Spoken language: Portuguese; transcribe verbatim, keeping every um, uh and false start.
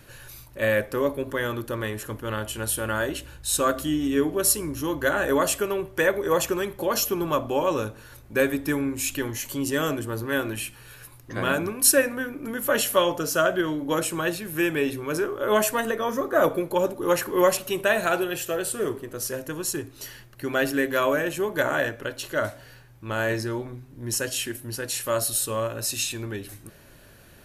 Estou é, acompanhando também os campeonatos nacionais, só que eu, assim, jogar, eu acho que eu não pego, eu acho que eu não encosto numa bola, deve ter uns, que, uns quinze anos, mais ou menos, Caramba. Mas não sei, não me, não me faz falta, sabe? Eu gosto mais de ver mesmo, mas eu, eu acho mais legal jogar, eu concordo, eu acho, eu acho que quem tá errado na história sou eu, quem tá certo é você, porque o mais legal é jogar, é praticar, mas eu me satisfaço, me satisfaço só assistindo mesmo.